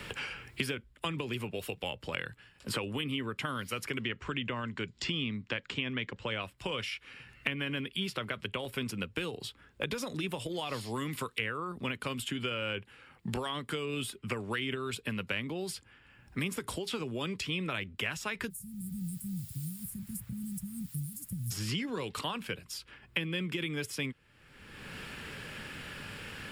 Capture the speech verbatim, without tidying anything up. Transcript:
He's an unbelievable football player. And so when he returns, that's going to be a pretty darn good team that can make a playoff push. And then in the East, I've got the Dolphins and the Bills. That doesn't leave a whole lot of room for error when it comes to the Broncos, the Raiders, and the Bengals. It means the Colts are the one team that I guess I could zero confidence in them getting this thing.